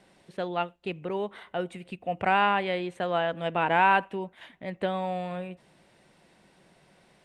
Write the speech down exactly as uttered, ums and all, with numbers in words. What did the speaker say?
O celular quebrou, aí eu tive que comprar, e aí o celular não é barato. Então,